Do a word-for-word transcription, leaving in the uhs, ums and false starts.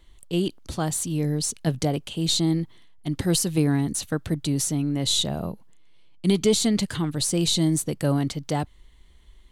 eight plus years of dedication and perseverance for producing this show. In addition to conversations that go into depth